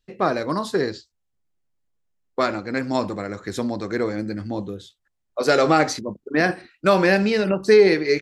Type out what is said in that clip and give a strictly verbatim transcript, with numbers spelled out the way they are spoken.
Vespa, ¿la conoces? Bueno, que no es moto, para los que son motoqueros, obviamente no es moto eso. O sea, lo máximo. Me da- no, me da miedo, no sé, eh,